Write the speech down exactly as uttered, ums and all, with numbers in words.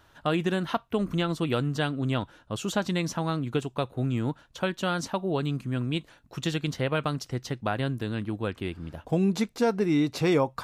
이들은 합동 분향소 연장 운영, 수사 진행 상황 유가족과 공유, 철저한 사고 원인 규명 및 구체적인 재발 방지 대책 마련 등을 요구할 계획입니다. 공직자들이 제 역할